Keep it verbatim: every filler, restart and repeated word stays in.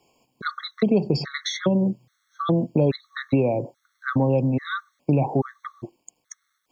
Los criterios de selección son la originalidad, la modernidad y la juventud.